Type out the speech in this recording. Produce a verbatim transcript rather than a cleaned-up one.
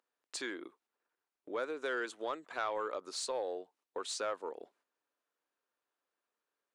two. Whether there is one power of the soul or several.